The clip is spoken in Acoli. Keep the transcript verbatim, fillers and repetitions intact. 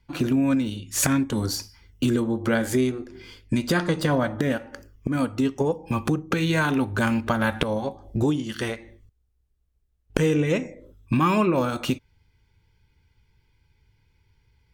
kilwongo ni Santos i lobo Brazil ni cake cawa adek me odiko ma pud pe yalo gang palato goyike. Pele ma oloyo